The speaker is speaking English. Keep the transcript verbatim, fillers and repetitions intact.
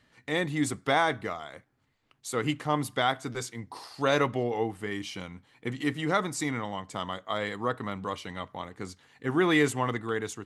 and he was a bad guy. So he comes back to this incredible ovation. If if you haven't seen it in a long time, I, I recommend brushing up on it because it really is one of the greatest